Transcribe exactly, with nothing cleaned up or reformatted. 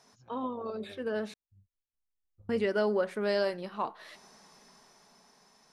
哦，是的，是会觉得我是为了你好。